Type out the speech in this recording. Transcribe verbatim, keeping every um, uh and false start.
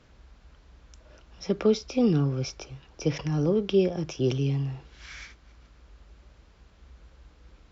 запусти новости технологии от елены